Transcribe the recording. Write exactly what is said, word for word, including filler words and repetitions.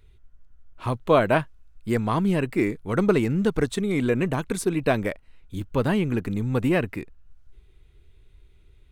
அப்பாடா! என் மாமியாருக்கு உடம்புல எந்த பிரச்சனையும் இல்லனு டாக்டர் சொல்லிட்டாங்க, இப்ப தான் எங்களுக்கு நிம்மதியா இருக்கு.